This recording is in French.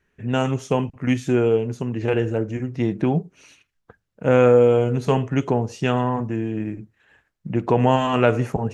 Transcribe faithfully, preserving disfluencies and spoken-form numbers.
Maintenant, nous sommes plus, euh, nous sommes déjà des adultes et tout. Euh, nous sommes plus conscients de, de comment la vie fonctionne